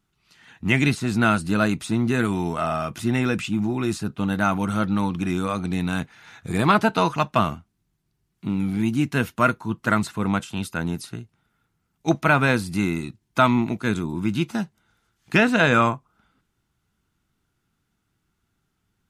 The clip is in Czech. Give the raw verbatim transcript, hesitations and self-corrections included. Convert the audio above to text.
Někdy se z nás dělají přinděru a při nejlepší vůli se to nedá odhadnout, kdy jo a kdy ne. Kde máte toho chlapa? Vidíte v parku transformační stanici? U pravé zdi, tam u keřů. Vidíte? Keře, jo?